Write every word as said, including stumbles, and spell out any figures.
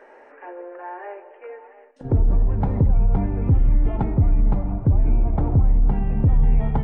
I like it.